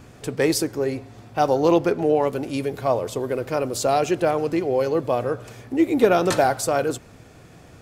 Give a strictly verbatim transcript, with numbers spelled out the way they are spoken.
to basically have a little bit more of an even color. So we're going to kind of massage it down with the oil or butter, and you can get on the backside as well.